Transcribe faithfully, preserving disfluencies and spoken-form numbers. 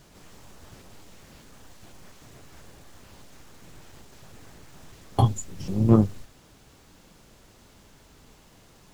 อ๋อ